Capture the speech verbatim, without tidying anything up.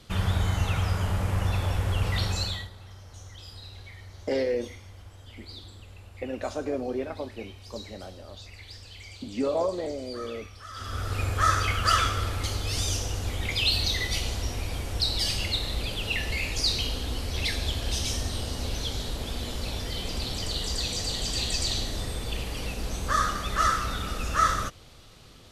Eh, en el caso de que me muriera con cien, con cien años, yo me...